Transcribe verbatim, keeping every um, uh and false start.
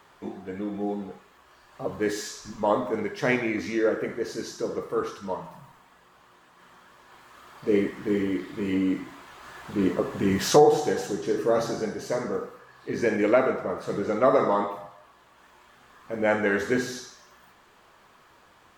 the new moon of this month. In the Chinese year, I think this is still the first month. The the the the uh, the solstice, which for us is in December, is in the eleventh month. So there's another month, and then there's this